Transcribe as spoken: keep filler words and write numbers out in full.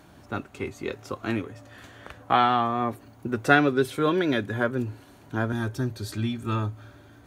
It's not the case yet. So anyways, uh, the time of this filming, I haven't I haven't had time to leave the